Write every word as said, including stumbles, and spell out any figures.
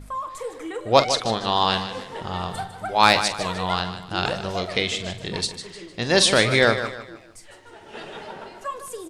what's going on, um, why it's going on uh, in the location that it is. And this right here